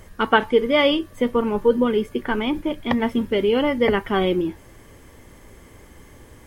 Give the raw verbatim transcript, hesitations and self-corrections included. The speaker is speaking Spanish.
A partir de ahí se formó futbolísticamente en las inferiores de la Academia.